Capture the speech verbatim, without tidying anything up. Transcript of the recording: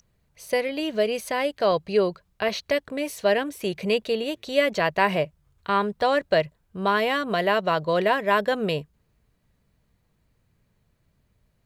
सरली वरिसाई का उपयोग अष्टक में स्वरम सीखने के लिए किया जाता है, आमतौर पर मायामलावागौला रागम में।